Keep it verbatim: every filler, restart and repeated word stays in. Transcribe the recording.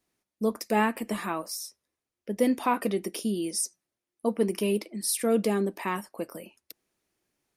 looked back at the house, but then pocketed the keys, opened the gate and strode down the path quickly.